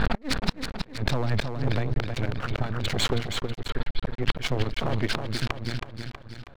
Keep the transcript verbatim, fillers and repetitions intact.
until I until I bank bank bank for Swift Swift Swift official response.